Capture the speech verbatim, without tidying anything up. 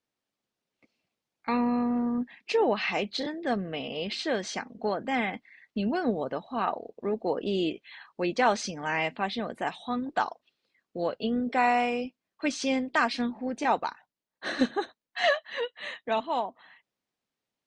嗯，这我还真的没设想过，但你问我的话，如果一我一觉醒来发现我在荒岛，我应该会先大声呼叫吧，然后